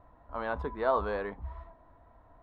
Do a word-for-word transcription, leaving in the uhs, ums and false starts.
I mean, I took the elevator.